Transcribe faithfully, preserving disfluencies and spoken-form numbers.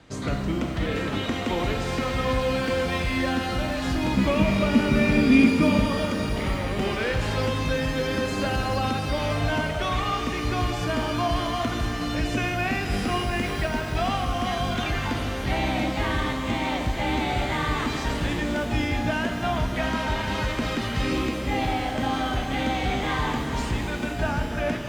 Por eso no bebía de su copa de licor, por eso te besaba con narcótico sabor, ese beso de calor. Ella te espera, en la vida loca, y te ordena, si de verdad te